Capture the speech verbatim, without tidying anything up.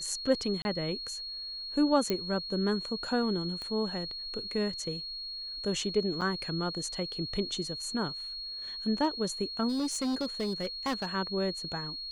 splitting headaches. Who was it rubbed the menthol cone on her forehead but Gertie, though she didn't like her mother's taking pinches of snuff, and that was the only single thing they ever had words about.